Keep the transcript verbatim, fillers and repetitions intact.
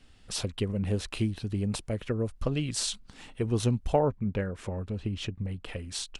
had given his key to the Inspector of Police. It was important, therefore, that he should make haste.